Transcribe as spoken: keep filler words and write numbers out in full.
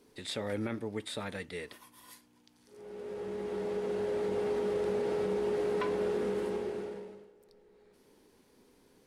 So I remember which side I did.